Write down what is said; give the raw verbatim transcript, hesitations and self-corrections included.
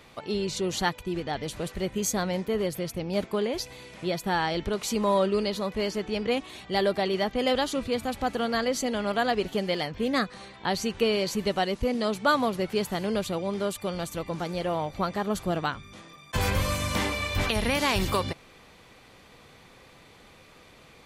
y sus actividades. Pues precisamente desde este miércoles y hasta el próximo lunes once de septiembre, la localidad celebra sus fiestas patronales en honor a la Virgen de la Encina. Así que, si te parece, nos vamos de fiesta en unos segundos con nuestro compañero Juan Carlos Cuerva. Herrera en COPE.